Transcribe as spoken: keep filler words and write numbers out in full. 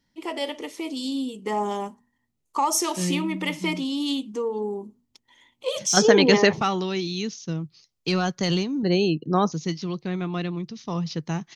brincadeira preferida, qual o seu filme Hum. preferido. E Nossa, amiga, você tinha. falou isso. Eu até lembrei. Nossa, você desbloqueou uma memória muito forte, tá?